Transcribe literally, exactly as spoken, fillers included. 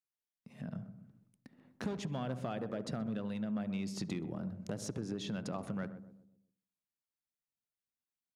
Yeah. Coach modified it by telling me to lean on my knees to do one. That's the position that's often recommended.